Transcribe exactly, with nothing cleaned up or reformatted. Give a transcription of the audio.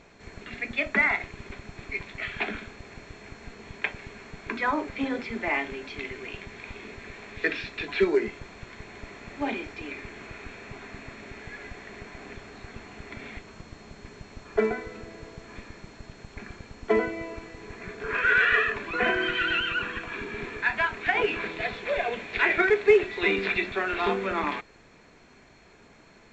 Forget that. Don't feel too badly, Tutui. It's Tutui. What is, dear? I got paid. I swear. I, was, I heard a beat. Please, he just turned it off and on.